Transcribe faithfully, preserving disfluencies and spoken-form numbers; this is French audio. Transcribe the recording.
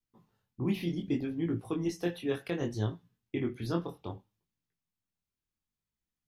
Louis-Philippe est devenu le premier statuaire canadien, et le plus important.